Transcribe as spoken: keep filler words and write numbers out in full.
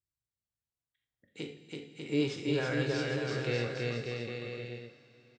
E e es Y la es verdad es es es porque porque